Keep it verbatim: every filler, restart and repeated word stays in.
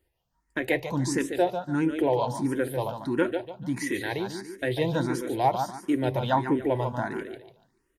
Aquest concepte no inclou els llibres de lectura, diccionaris, agendes escolars i material complementari.